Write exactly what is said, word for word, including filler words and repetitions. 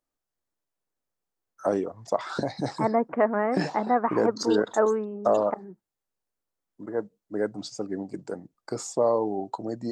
أيوه صح. أنا كمان أنا بجد باحبه أوي، آه. أوي. بجد، بجد مسلسل جميل جدًا، قصة وكوميديا